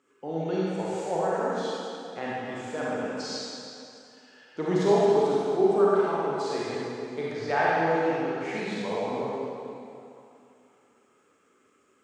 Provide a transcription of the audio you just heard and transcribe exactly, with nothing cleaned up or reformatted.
only for foreigners and effeminates. The result was an overcompensating, exaggerated machismo